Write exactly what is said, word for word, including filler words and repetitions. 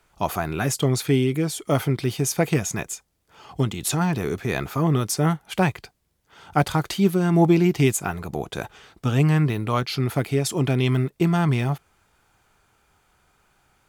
auf ein leistungsfähiges öffentliches Verkehrsnetz. Und die Zahl der Ö Pe En Va-Nutzer steigt. Attraktive Mobilitätsangebote bringen den deutschen Verkehrsunternehmen immer mehr